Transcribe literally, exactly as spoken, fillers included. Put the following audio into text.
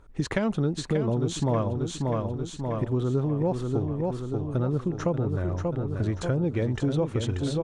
His countenance His no longer smiled, and smiled, and smiled. It was a little wrathful, and a little troubled now, as he turned again to his officers.